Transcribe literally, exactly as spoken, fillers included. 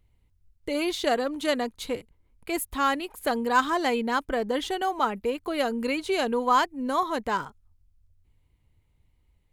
તે શરમજનક છે કે સ્થાનિક સંગ્રહાલયના પ્રદર્શનો માટે કોઈ અંગ્રેજી અનુવાદ નહોતા.